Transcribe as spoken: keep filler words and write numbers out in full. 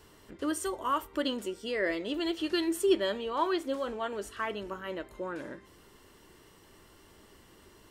It was so off-putting to hear, and even if you couldn't see them, you always knew when one was hiding behind a corner.